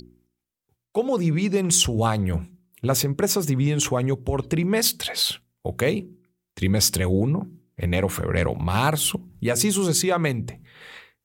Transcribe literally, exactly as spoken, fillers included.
¿Cómo dividen su año? Las empresas dividen su año por trimestres, ¿ok? Trimestre uno, enero, febrero, marzo y así sucesivamente.